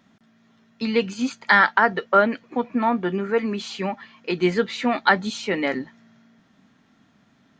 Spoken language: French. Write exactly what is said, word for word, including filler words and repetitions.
Il existe un add-on contenant de nouvelles missions et des options additionnelles.